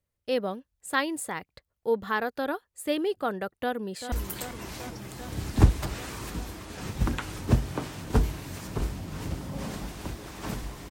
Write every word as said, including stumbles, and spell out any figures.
ଏବଂ science act ଓ ଭାରତର semiconductor mission